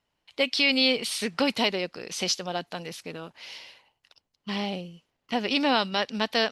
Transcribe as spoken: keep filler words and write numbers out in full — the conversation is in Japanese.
で、急にすっごい態度よく接してもらったんですけど、はい。多分今はま、また